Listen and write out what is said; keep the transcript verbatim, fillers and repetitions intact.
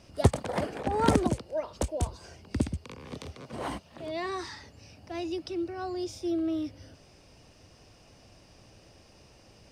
Yeah, on the rock wall. Yeah, guys, you can probably see me